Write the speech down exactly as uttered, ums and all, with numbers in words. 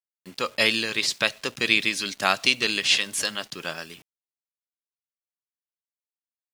è il rispetto per i risultati delle scienze naturali.